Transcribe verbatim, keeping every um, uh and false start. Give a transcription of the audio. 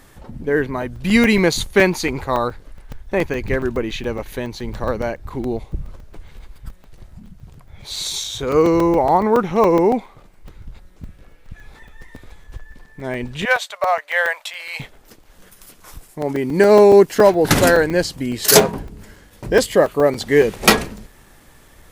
There's my Beauty Miss fencing car. I think everybody should have a fencing car that cool. So, onward ho. I just about guarantee won't be no troubles firing this beast up. This truck runs good.